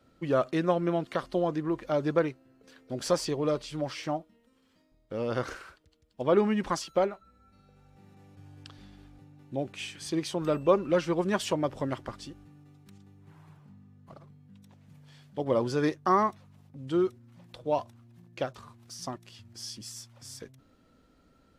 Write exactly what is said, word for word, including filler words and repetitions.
Il y a énormément de cartons à, débloquer, à déballer. Donc ça, c'est relativement chiant. Euh... On va aller au menu principal. Donc, sélection de l'album. Là, je vais revenir sur ma première partie. Voilà. Donc voilà, vous avez un, deux, trois, quatre, cinq, six, sept,